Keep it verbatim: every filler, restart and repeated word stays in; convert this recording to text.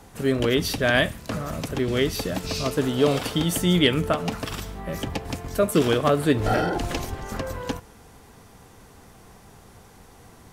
这边围起来啊，这里围起来，然后这里用 P C 联防，哎，这样子围的话是最简单的。